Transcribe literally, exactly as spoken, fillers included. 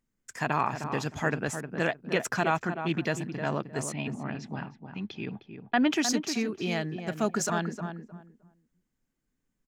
cut off. Cut There's off. a part There's of us that, that gets cut off or maybe doesn't maybe develop, develop the same or as well. well. Thank you. Thank you. I'm interested, I'm interested too in the focus, the focus on, on